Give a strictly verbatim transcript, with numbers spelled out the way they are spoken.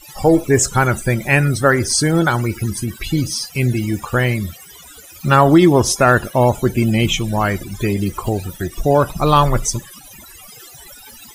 hope this kind of thing ends very soon and we can see peace in the Ukraine. Now we will start off with the nationwide daily COVID report along with some